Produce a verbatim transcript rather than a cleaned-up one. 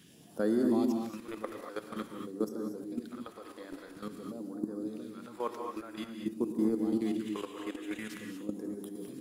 தை மாதம் விவசாயம் கடலைப்பருப்பு கேந்திரங்கள் முடிஞ்ச வகையில் விலை போடுற முன்னாடி முன்கூட்டியே வாங்கி வைத்துக் கொள்ளப்படுகிற வீடியோஸ் தெரிவிச்சுக்கிறேன்.